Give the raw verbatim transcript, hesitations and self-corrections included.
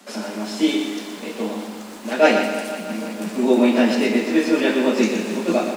重なりますし、えっと、長い複合語に対して別々の略語がついているということが